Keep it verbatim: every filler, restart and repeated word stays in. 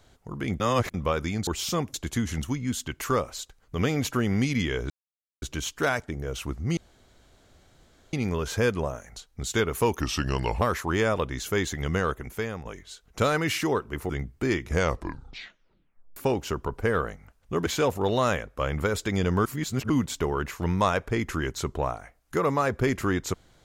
We're being knocked by the or some institutions we used to trust. The mainstream media is distracting us with meaningless headlines instead of focusing on the harsh realities facing American families. Time is short before something big happens. Folks are preparing. They'll be self-reliant by investing in emergency food storage from My Patriot Supply. Go to My Patriot Supply.